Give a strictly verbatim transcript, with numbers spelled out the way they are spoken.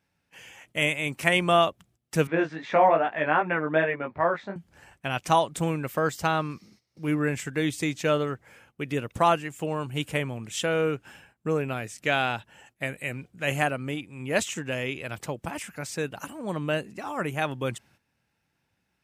and, and came up to visit Charlotte, and I've never met him in person. And I talked to him the first time we were introduced to each other. We did a project for him. He came on the show. Really nice guy. And and they had a meeting yesterday, and I told Patrick, I said, I don't want to met. Y'all already have a bunch